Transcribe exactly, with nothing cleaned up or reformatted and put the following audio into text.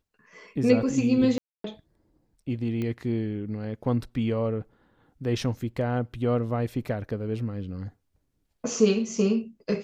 Nem Exato. consigo e, imaginar. E diria que, não é, quanto pior deixam ficar, pior vai ficar cada vez mais, não é? Sim, sim.